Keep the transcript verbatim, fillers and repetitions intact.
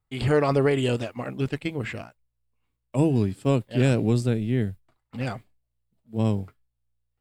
he heard on the radio that Martin Luther King was shot. Holy fuck. Yeah, yeah it was that year. Yeah. Whoa.